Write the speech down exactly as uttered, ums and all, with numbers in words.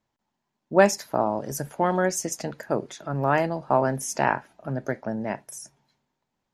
Westphal is a former assistant coach on Lionel Holland's staff on the Brooklyn Nets.